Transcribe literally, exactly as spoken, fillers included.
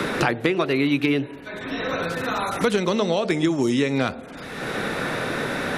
提俾我哋嘅意見。不盡講到我一定要回應啊！